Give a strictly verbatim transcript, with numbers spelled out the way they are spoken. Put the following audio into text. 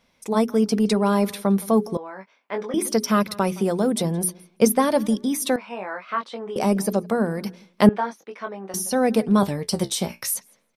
likely to be derived from folklore and least attacked by theologians, is that of the Easter hare hatching the eggs of a bird and thus becoming the surrogate mother to the chicks.